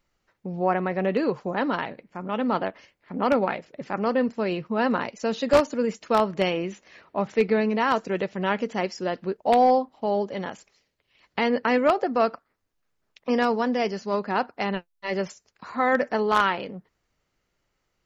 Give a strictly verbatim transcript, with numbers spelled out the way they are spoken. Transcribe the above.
What am I going to do? Who am I? If I'm not a mother, if I'm not a wife, if I'm not an employee, who am I? So she goes through these twelve days of figuring it out through different archetypes so that we all hold in us. And I wrote the book, you know, one day I just woke up and I just heard a line